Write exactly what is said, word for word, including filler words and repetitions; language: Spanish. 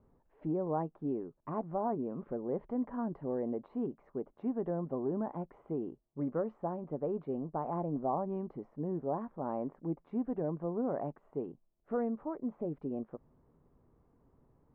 Feel like you. Add volume for lift and contour in the cheeks with Juvederm Voluma X C. Reverse signs of aging by adding volume to smooth laugh lines with Juvederm Volure X C. For important safety information,